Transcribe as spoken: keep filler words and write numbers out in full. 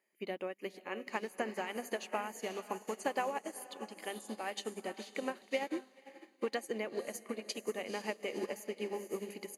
wieder deutlich an. Kann es dann sein, dass der Spaß ja nur von kurzer Dauer ist und die Grenzen bald schon wieder dicht gemacht werden? Wird das in der U S-Politik oder innerhalb der U S-Regierung irgendwie diskutiert?